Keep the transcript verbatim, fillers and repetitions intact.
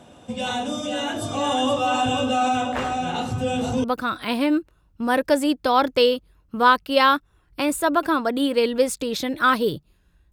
सभ खां अहम, मर्कज़ी तौर ते वाक़िआ ऐं सभ खां वॾी रेलवे स्टेशन आहे।